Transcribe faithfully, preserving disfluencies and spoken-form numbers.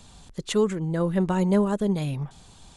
The children know him by no other name.